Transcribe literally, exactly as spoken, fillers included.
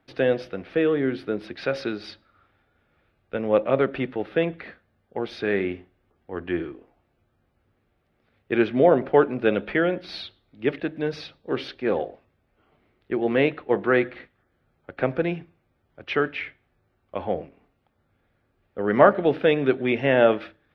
circumstance, then failures, then successes, then what other people think or say or do. It is more important than appearance, giftedness, or skill. It will make or break a company, a church, a home. The remarkable thing that we have